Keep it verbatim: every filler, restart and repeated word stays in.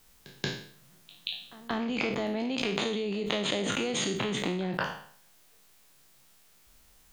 Handik eta hemendik itzuri egiten zaizkie zipriztinak.